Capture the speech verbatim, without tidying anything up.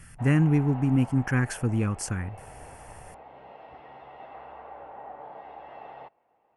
Then we will be making tracks for the outside.